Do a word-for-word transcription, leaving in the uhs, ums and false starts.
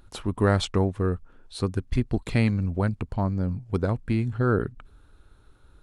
were grassed over, so that people came and went upon them without being heard.